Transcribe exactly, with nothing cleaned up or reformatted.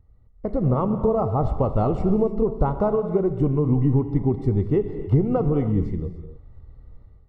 একটা নামকরা হাসপাতাল শুধুমাত্র টাকা রোজগারের জন্য রোগী ভর্তি করছে দেখে ঘেন্না ধরে গিয়েছিল।